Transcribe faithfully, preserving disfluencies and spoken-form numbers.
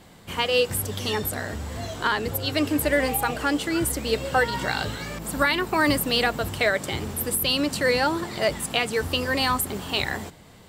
Headaches to cancer. Um, it's even considered in some countries to be a party drug. So rhino horn is made up of keratin. It's the same material as your fingernails and hair.